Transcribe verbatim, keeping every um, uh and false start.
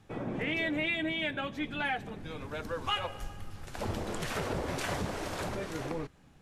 Hen, hen, hen. Don't shoot the last one. Doing the Red River stuff.